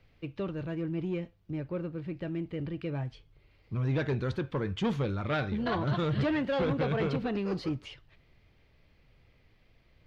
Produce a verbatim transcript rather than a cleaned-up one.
director de Radio Almería, me acuerdo perfectamente, Enrique Valle. No me diga que entraste por enchufe en la radio. No, yo no he entrado nunca por enchufe en ningún sitio.